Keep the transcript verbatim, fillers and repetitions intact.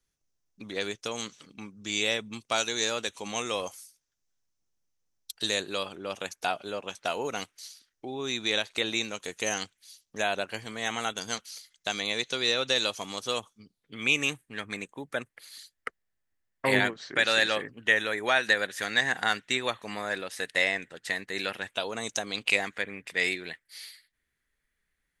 Vi- He visto un, un- vi eh, un par de videos de cómo lo, le, lo, lo, resta- lo restauran. Uy, vieras qué lindo que quedan. La verdad que sí me llama la atención. También he visto videos de los famosos Mini, los Mini Cooper. Eh, Oh, sí, pero de sí, sí. lo, de lo igual, de versiones antiguas como de los setenta ochenta y los restauran y también quedan pero increíbles.